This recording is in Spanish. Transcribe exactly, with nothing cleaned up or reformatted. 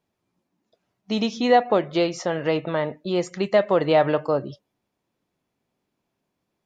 Dirigida por Jason Reitman y escrita por Diablo Cody.